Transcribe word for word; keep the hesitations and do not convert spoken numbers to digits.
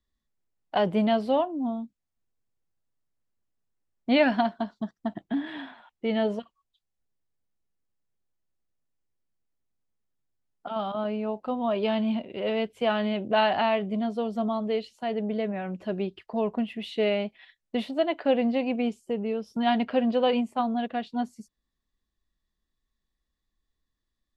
Aa, dinozor mu? Ya. Dinozor. Aa, yok ama yani evet yani ben eğer dinozor zamanında yaşasaydım bilemiyorum, tabii ki korkunç bir şey. Düşünsene, karınca gibi hissediyorsun. Yani karıncalar insanlara karşı nasıl